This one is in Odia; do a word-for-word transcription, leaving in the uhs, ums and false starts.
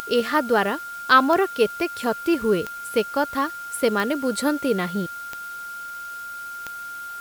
ଏହାଦ୍ୱାରା ଆମର କେତେ କ୍ଷତି ହୁଏ, ସେ କଥା ସେମାନେ ବୁଝନ୍ତି ନାହିଁ ।